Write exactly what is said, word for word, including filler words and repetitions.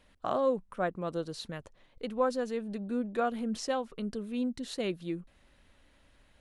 "Oh," cried Mother De Smet, "it was as if the good God himself intervened to save you."